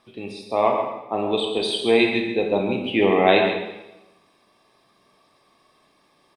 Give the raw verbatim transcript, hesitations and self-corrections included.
shooting star and was persuaded that a meteorite